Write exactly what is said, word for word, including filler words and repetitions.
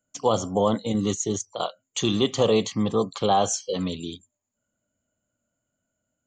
He was born in Leicester to literate middle-class family.